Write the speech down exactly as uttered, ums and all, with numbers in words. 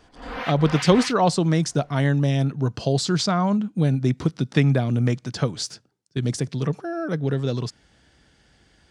Uh, but the toaster also makes the Iron Man repulsor sound when they put the thing down to make the toast. So it makes like the little, like whatever that little.